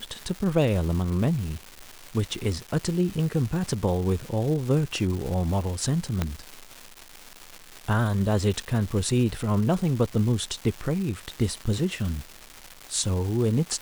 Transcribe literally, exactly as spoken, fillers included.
to prevail among many, which is utterly incompatible with all virtue or moral sentiment. And as it can proceed from nothing but the most depraved disposition, so in its